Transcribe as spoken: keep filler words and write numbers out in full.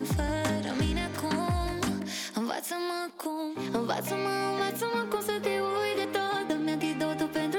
fără mine acum. Învață-mă cum, învață-mă, învață-mă cum să te uit de tot. Dă-mi antidotul pentru